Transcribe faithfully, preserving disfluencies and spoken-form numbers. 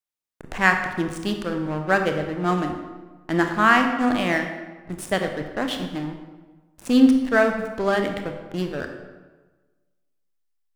The path became steeper and more rugged every moment, and the high hill air, instead of refreshing him, seemed to throw his blood into a fever.